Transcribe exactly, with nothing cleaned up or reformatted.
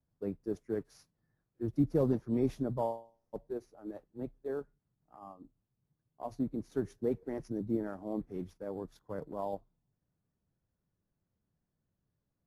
lake districts. There's detailed information about this on that link there. Um, also, you can search lake grants in the D N R homepage. That works quite well.